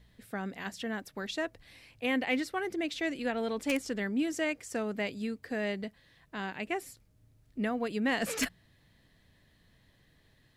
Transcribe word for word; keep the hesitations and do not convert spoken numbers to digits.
from Astronauts Worship. And I just wanted to make sure that you got a little taste of their music so that you could, uh, I guess, know what you missed.